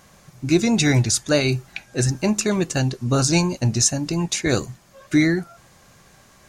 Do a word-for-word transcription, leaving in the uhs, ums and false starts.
Given during display is an intermittent buzzing and descending trill, "brrr".